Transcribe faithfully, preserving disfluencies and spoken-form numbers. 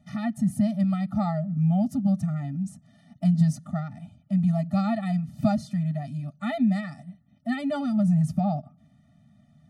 had to sit in my car multiple times and just cry and be like, God, I am frustrated at you. I'm mad. And I know it wasn't his fault.